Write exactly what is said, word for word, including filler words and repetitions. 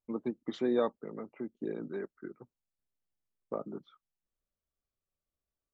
Aslında pek bir şey yapmıyorum. Ben Türkiye'de yapıyorum sadece.